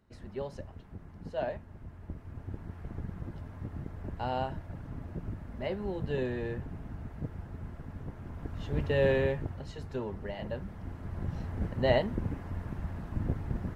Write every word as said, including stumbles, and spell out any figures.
with your sound. So, uh, maybe we'll do, should we do, let's just do a random, and then